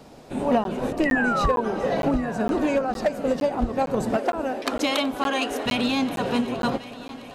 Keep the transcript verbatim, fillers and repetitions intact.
Termina liceu, Uniunea să lucre, eu la șaisprezece ani am lucrat în spital. Cerem fără experiență pentru că